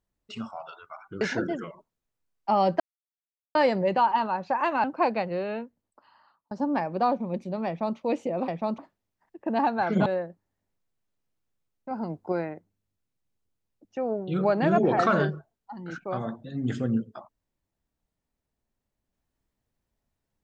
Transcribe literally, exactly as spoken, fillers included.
挺好的，对吧？流它这，失那种。呃，倒也没到爱马仕，爱马仕快感觉好像买不到什么，只能买双拖鞋吧，买双可能还买是吗？不对，就很贵。就因为我那个因为我看牌子，啊，你说。啊，你说你说。